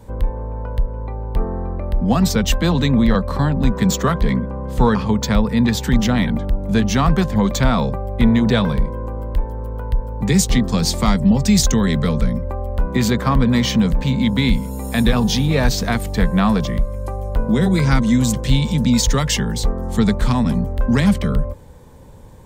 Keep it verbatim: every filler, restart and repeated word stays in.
One such building we are currently constructing for a hotel industry giant, the Janpath Hotel, in New Delhi. This G plus five multi-story building is a combination of P E B and L G S F technology, where we have used P E B structures for the column, rafter,